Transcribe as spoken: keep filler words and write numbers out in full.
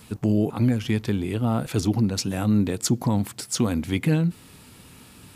wo engagierte Lehrer versuchen, das Lernen der Zukunft zu entwickeln.